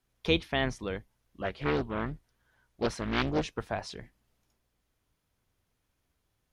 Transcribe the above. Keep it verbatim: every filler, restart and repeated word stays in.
Kate Fansler, like Heilbrun, was an English professor.